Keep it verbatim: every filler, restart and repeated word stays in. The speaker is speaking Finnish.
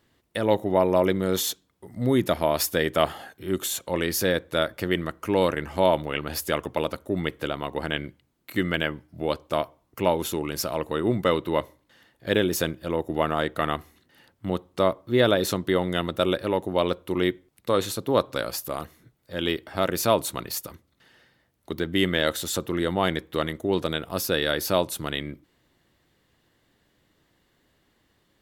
Elokuvalla oli myös muita haasteita. Yksi oli se, että Kevin McClorin haamu ilmeisesti alkoi palata kummittelemaan, kun hänen kymmenen vuotta klausuulinsa alkoi umpeutua edellisen elokuvan aikana. Mutta vielä isompi ongelma tälle elokuvalle tuli toisesta tuottajastaan, eli Harry Saltzmanista. Kuten viime jaksossa tuli jo mainittua, niin Kultainen ase jäi Saltzmanin